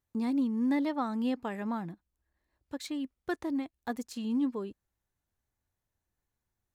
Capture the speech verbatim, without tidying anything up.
ഞാൻ ഇന്നലെ വാങ്ങിയ പഴമാണ്, പക്ഷേ ഇപ്പത്തന്നെ അത് ചീഞ്ഞുപോയി.